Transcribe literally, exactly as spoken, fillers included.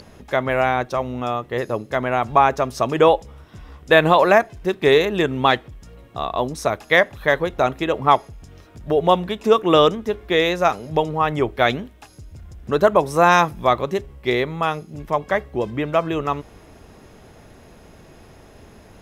camera trong cái hệ thống camera ba trăm sáu mươi độ. Đèn hậu led thiết kế liền mạch, ống xả kép, khe khuếch tán khí động học. Bộ mâm kích thước lớn, thiết kế dạng bông hoa nhiều cánh. Nội thất bọc da và có thiết kế mang phong cách của bê em vê năm